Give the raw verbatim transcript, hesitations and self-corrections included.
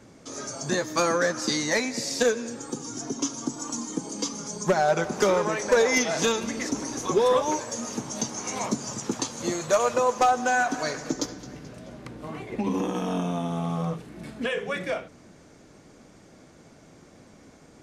Differentiation. Radical equation. Whoa. You don't know about that? Wait. Hey, wake up.